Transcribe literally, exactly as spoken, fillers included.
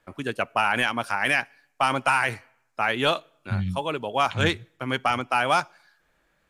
เพื่อจะจับปลาเนี่ยเอามาขายเนี่ยปลามันตายตายเยอะนะเขาก็เลยบอกว่าเฮ้ยทำไมปลามันตายวะ